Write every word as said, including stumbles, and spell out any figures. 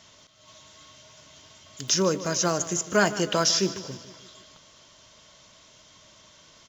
джой пожалуйста исправь эту ошибку